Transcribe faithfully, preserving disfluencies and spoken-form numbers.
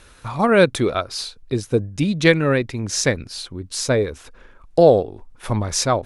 Horror to us is the degenerating sense which saith, all for myself.